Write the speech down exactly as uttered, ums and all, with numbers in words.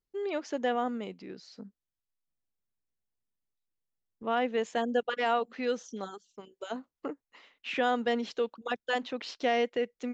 mi yoksa devam mı ediyorsun? Vay be, sen de bayağı okuyorsun aslında. Şu an ben işte okumaktan çok şikayet ettim